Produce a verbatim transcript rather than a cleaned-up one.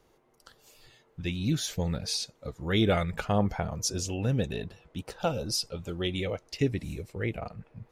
The usefulness of radon compounds is limited because of the radioactivity of radon.